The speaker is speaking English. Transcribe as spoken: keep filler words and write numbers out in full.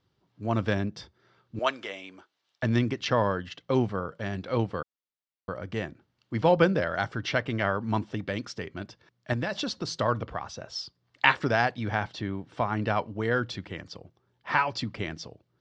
one event, one game, and then get charged over and over again. We've all been there after checking our monthly bank statement, and that's just the start of the process. After that, you have to find out where to cancel, how to cancel,